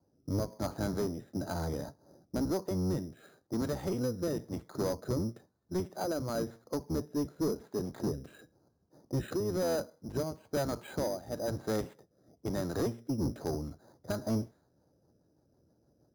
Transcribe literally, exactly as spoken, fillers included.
Lockt nach den wenigsten Ärger. Man so ein Mensch, die mit der hele Welt nicht klarkommt, liegt allermeist auch mit sich selbst in Clinch. Der Schreiber George Bernard Shaw hat gesagt, in einem richtigen Ton kann ein